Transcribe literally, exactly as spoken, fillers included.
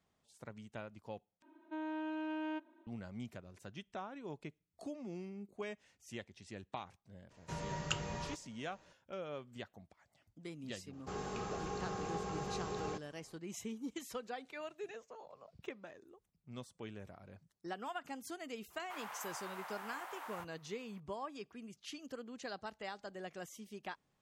nostra vita di coppia. Una amica dal Sagittario che comunque, sia che ci sia il partner, sia che non ci sia, uh, vi accompagna. Benissimo. Intanto io ho sbirciato il resto dei segni, so già in che ordine sono. Che bello. Non spoilerare. La nuova canzone dei Phoenix sono ritornati con J-Boy e quindi ci introduce alla parte alta della classifica.